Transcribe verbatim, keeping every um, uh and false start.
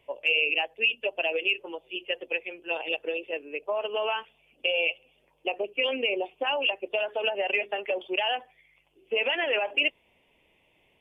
eh, gratuito para venir, como si se hace, por ejemplo, en la provincia de Córdoba. Eh, la cuestión de las aulas, que todas las aulas de arriba están clausuradas, se van a debatir